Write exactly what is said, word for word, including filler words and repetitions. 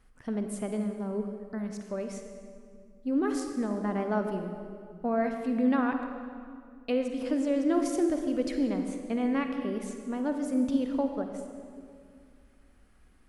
Clement said in a low, earnest voice. You must know that I love you, or if you do not, it is because there is no sympathy between us, and in that case, my love is indeed hopeless.